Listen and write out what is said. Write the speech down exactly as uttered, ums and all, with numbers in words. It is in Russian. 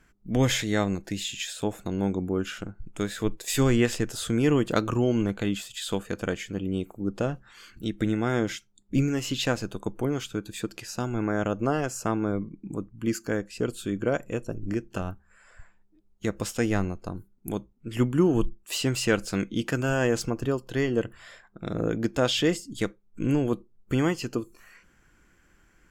больше явно тысячи часов, намного больше. То есть вот все, если это суммировать, огромное количество часов я трачу на линейку джи ти эй, и понимаю, что именно сейчас я только понял, что это все-таки самая моя родная, самая вот близкая к сердцу игра, это джи ти эй. Я постоянно там. Вот люблю вот всем сердцем. И когда я смотрел трейлер э, джи ти эй шесть, я, ну вот, понимаете, это вот